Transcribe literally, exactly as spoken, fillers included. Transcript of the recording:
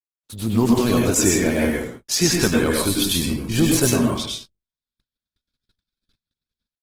Do novo hotel da C N. Se esse também é o seu destino, junte-se a nós.